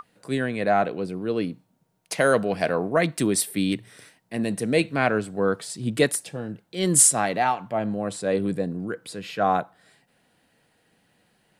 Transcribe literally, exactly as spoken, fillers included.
clearing it out. It was a really terrible header right to his feet. And then to make matters worse, he gets turned inside out by Morsay, who then rips a shot.